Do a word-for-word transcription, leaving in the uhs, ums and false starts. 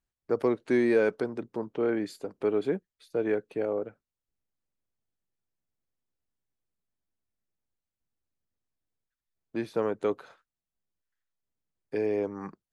La productividad depende del punto de vista, pero sí, estaría aquí ahora. Listo, me toca. Em,